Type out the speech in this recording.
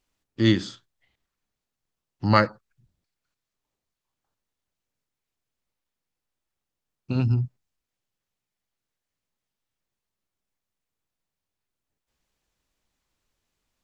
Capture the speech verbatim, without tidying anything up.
Isso. Mas, uhum,